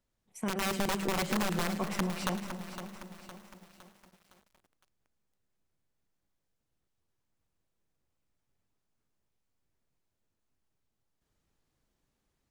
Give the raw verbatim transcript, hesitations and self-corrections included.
Senden şimdi hiç uğraşamayacağım akşam akşam.